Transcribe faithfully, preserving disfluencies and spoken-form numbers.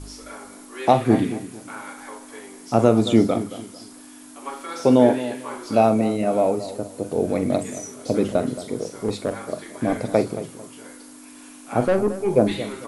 アフリ、麻布十番、このラーメン屋は美味しかったと思います。食べたんですけど美味しかった。まあ高いけど。麻布十番